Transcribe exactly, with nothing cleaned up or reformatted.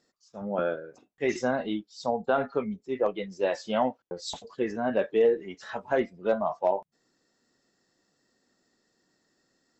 qui sont euh, présents et qui sont dans le comité d'organisation, euh, sont présents à l'appel et travaillent vraiment fort.